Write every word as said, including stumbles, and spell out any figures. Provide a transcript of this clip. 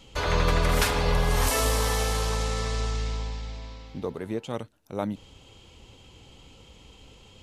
Dobry wieczór, Lami.